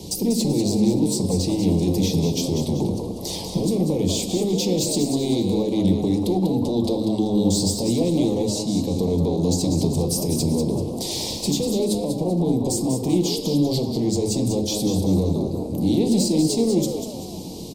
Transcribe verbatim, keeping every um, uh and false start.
С третьего изменятся по теме в две тысячи двадцать четвёртый год. Владимир Борисович, в первой части мы говорили по итогам, по тому новому состоянию России, которое было достигнуто в двадцать третьем году. Сейчас давайте попробуем посмотреть, что может произойти в двадцать четвёртом году. И я здесь ориентируюсь